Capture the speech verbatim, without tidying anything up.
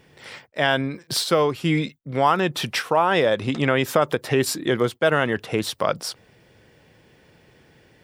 And so he wanted to try it. He, you know, he thought the taste, it was better on your taste buds.